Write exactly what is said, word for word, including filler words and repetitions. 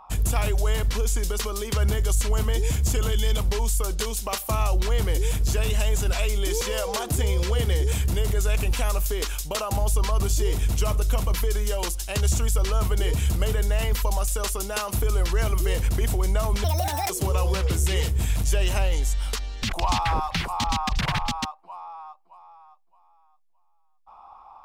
Tight wet pussy, best believe a nigga swimming. Chillin' in the booth, seduced by five women. Jay Haynes and A-list, yeah, my team winning. Niggas acting counterfeit, but I'm on some other shit. Dropped a couple videos, and the streets are loving it. Made a name for myself, so now I'm feeling relevant. Beef with no niggas, that's what I represent. Jay Haynes. Guap, guap.